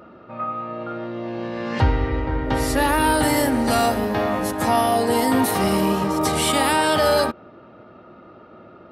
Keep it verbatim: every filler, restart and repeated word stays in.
Silent love calling faith to shadow.